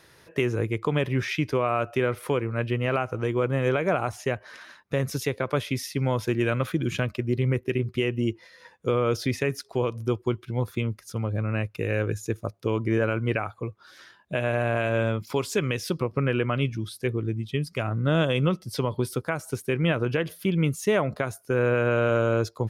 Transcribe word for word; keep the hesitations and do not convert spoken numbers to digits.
attesa che come è riuscito a tirar fuori una genialata dai Guardiani della Galassia, penso sia capacissimo, se gli danno fiducia, anche di rimettere in piedi uh, Suicide Squad dopo il primo film, che, insomma, che non è che avesse fatto gridare al miracolo. Eh, forse è messo proprio nelle mani giuste, quelle di James Gunn. Inoltre, insomma, questo cast sterminato, già il film in sé è un cast uh,